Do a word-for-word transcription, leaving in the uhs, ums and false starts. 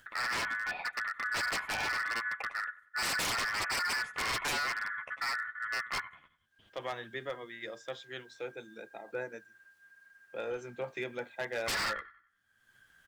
طبعا البيبة ما بيأثرش فيه المستويات التعبانة دي، فلازم تروح تجيب لك حاجة